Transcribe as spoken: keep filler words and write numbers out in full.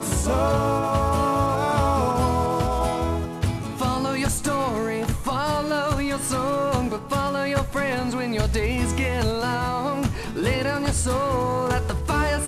So follow your story, follow your song, but follow your friends when your days get long. Lay down your soul at the